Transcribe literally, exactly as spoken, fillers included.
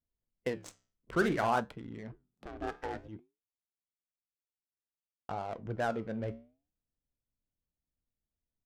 it's pretty odd to you as you uh, without even making